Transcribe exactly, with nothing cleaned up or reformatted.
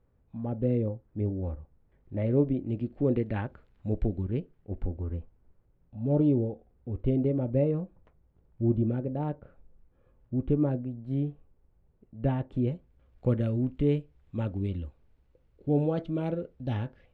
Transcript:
mabeyo miwuoro. Nairobi nigi kuonde dak mopogore opogore, moriwo otende mabeyo, udi mag dak, ute mag ji dakie koda ute mag welo. Kuom wach mar dak